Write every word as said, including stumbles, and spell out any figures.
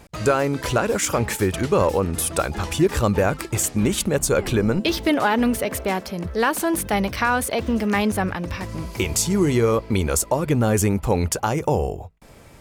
Dein Kleiderschrank quillt über und dein Papierkramberg ist nicht mehr zu erklimmen? Ich bin Ordnungsexpertin. Lass uns deine Chaosecken gemeinsam anpacken. Interior Bindestrich organizing Punkt i o